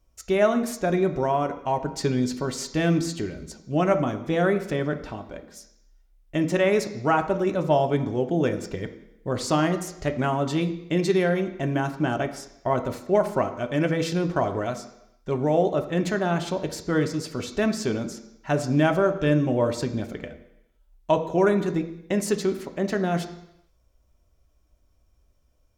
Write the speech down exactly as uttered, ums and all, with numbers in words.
Scaling study abroad opportunities for STEM students, one of my very favorite topics. In today's rapidly evolving global landscape, where science, technology, engineering, and mathematics are at the forefront of innovation and progress, the role of international experiences for STEM students has never been more significant. According to the Institute for International